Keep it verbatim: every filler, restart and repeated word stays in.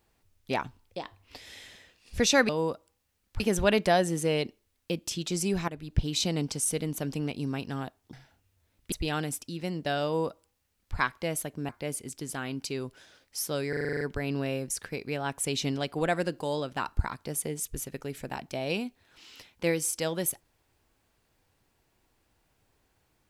Yeah. Yeah. For sure. Because what it does is it it teaches you how to be patient and to sit in something that you might not. To be honest, even though practice, like practice is designed to slow your brain waves, create relaxation, like whatever the goal of that practice is specifically for that day, there is still this